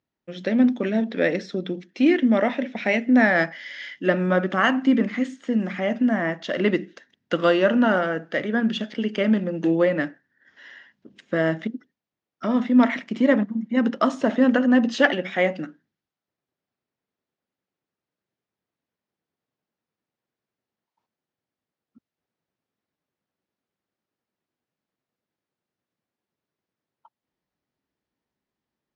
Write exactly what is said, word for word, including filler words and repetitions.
مش دايمًا كلّها بتبقى أسود، وكتير مراحل في حياتنا لمّا بتعدّي بنحس إن حياتنا اتشقلبت، اتغيّرنا تقريبًا بشكل كامل من جوانا، ففي آه، في مراحل كتيرة بنعدّي فيها بتأثّر فينا لدرجة إنها بتشقلب حياتنا.